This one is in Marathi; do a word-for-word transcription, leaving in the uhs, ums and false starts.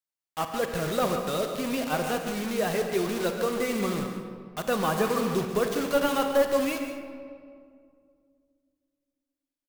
आपलं ठरलं होतं की मी अर्जात लिहिली आहे तेवढी रक्कम देईन म्हणून. आता माझ्याकडून दुप्पट शुल्क का मागताय तुम्ही?